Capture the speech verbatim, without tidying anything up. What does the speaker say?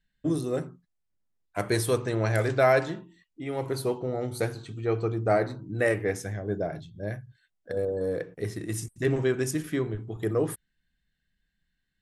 uso, né? A pessoa tem uma realidade e uma pessoa com um certo tipo de autoridade nega essa realidade, né? É, esse, esse termo veio desse filme, porque no